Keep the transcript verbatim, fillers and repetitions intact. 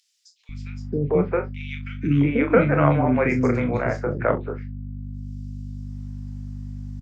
cosas, y yo creo que no vamos a morir por ninguna de esas causas.